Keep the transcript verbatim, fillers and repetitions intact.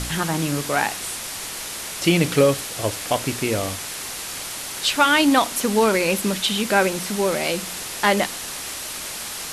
have any regrets. Tina Clough of Poppy P R. Try not to worry as much as you're going to worry, and